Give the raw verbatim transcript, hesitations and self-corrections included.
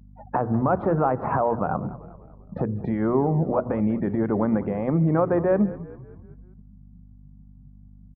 as much as I tell them to do what they need to do to win the game, you know what they did?